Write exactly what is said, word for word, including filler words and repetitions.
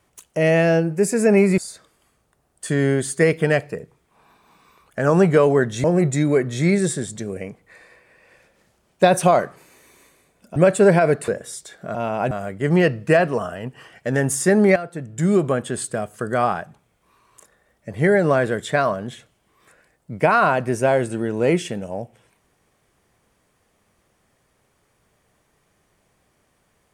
And this is an easy to stay connected and only go where, only do what Jesus is doing. That's hard. I'd much rather have a twist. Uh, uh, give me a deadline and then send me out to do a bunch of stuff for God. And herein lies our challenge. God desires the relational